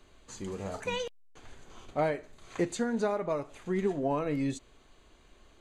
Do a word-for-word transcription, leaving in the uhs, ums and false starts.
See what happens. Okay. All right. It turns out about a three to one. I used